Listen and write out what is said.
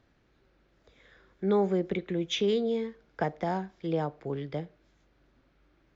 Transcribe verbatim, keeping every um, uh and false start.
новые приключения кота леопольда